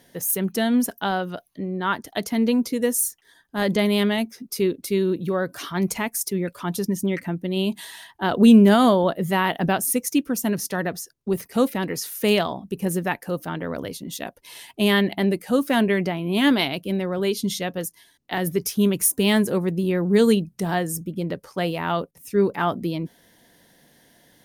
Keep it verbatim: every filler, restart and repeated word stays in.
the symptoms of not attending to this uh, dynamic, to to your context, to your consciousness in your company. Uh, we know that about sixty percent of startups with co-founders fail because of that co-founder relationship. And, and the co-founder dynamic in the relationship as, as the team expands over the year really does begin to play out throughout the entire